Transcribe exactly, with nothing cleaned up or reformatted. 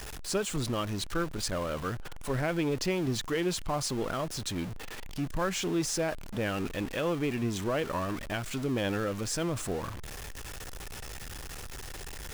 Such was not his purpose, however, for having attained his greatest possible altitude, he partially sat down and elevated his right arm after the manner of a semaphore.